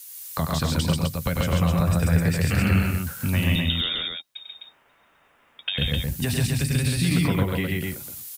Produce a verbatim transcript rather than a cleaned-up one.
kaksi semmoista persoonaa sitten kesken. Niin. Ja sitten Silkologi